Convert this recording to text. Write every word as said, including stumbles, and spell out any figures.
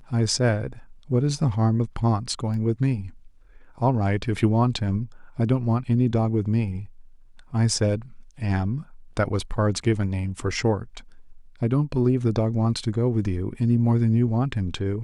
I said, "What is the harm of Ponce going with me?" "All right, if you want him. I don't want any dog with me." I said, "Am," that was Pard's given name for short. "I don't believe the dog wants to go with you any more than you want him to."